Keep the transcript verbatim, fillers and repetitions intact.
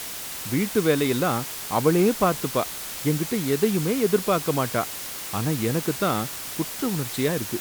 வீட்டு வேலையெல்லாம் அவளே பார்த்துப்பா, என்கிட்ட எதையுமே எதிர்பார்க்க மாட்டா. ஆனா எனக்கு தான் குற்ற உணர்ச்சியா இருக்கு.